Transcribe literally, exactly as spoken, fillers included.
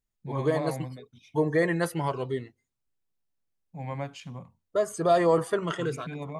وجم جايين وما الناس وما ماتش. جم جايين الناس مهربينه. وما ماتش بقى. بس بقى ايوه الفيلم بعد خلص على كده كده. بقى